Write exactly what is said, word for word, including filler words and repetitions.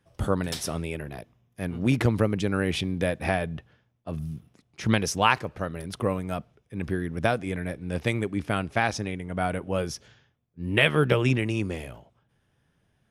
permanence on the internet. And we come from a generation that had a tremendous lack of permanence growing up in a period without the internet. And the thing that we found fascinating about it was never delete an email.